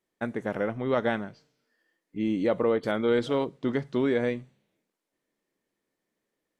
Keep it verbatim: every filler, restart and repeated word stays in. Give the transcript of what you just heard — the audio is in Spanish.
ante carreras muy bacanas. Y, y aprovechando eso, ¿tú qué estudias ahí?